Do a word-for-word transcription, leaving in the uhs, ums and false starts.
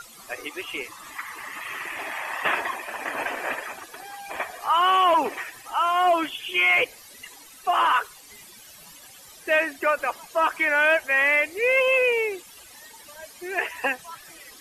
Hibishi. Oh! Oh, shit! Fuck! That's got the fucking hurt, man!